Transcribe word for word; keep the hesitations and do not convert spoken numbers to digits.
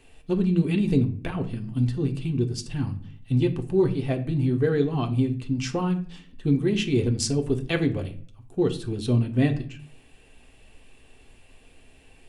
Nobody knew anything about him until he came to this town, and yet before he had been here very long, he had contrived to ingratiate himself with everybody, of course to his own advantage.